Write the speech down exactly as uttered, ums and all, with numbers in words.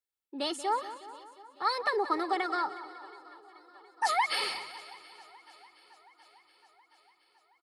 でしょ？あんたもこの柄が